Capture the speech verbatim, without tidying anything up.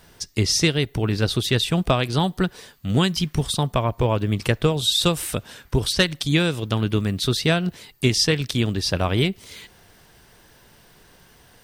est serré pour les associations, par exemple, moins dix pour cent par rapport à deux mille quatorze, sauf pour celles qui œuvrent dans le domaine social et celles qui ont des salariés.